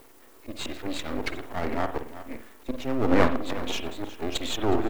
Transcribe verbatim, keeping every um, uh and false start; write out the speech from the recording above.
一起分享我们的快乐。今天我们要分享的是《启示录》